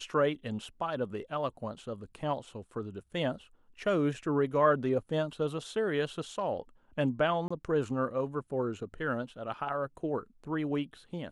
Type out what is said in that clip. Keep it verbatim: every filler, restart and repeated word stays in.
magistrate, in spite of the eloquence of the counsel for the defense, chose to regard the offense as a serious assault and bound the prisoner over for his appearance at a higher court three weeks hence.